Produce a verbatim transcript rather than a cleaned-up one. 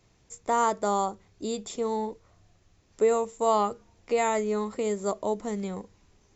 Stade eating before getting his opening.